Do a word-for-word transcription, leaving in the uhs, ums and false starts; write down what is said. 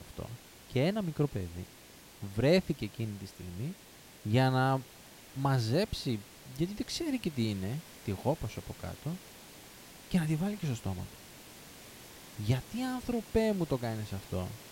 αυτό. Και ένα μικρό παιδί βρέθηκε εκείνη τη στιγμή για να μαζέψει, γιατί δεν ξέρει και τι είναι, τη γόπωσο από κάτω, και να τη βάλει και στο στόμα του. Γιατί άνθρωπέ μου το κάνεις αυτό?